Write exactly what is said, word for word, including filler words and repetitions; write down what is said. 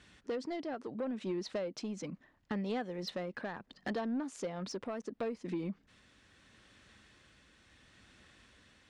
There's no doubt that one of you is very teasing, and the other is very crabbed, and I must say I'm surprised at both of you.